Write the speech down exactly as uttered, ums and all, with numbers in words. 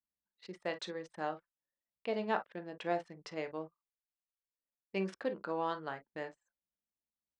she said to herself, getting up from the dressing table. Things couldn't go on like this.